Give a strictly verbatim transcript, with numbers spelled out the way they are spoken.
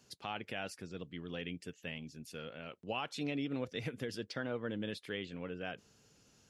podcast because it'll be relating to things. And so uh, watching it, even with if there's a turnover in administration, what does that